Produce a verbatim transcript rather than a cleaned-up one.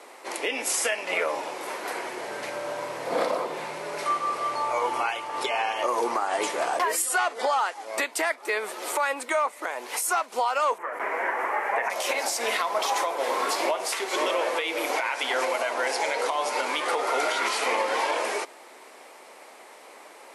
Incendio! Oh my god. Oh my god. Subplot! Detective finds girlfriend. Subplot over. I can't see how much trouble this one stupid little baby babby or whatever is gonna cause the Mikokoshi store.